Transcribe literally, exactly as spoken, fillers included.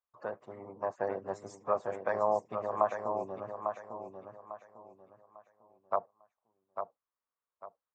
Portanto, nessa, nessas situações pegam a opinião masculina, né? Masculina, né? Masculina, né? Tá, tá, tá.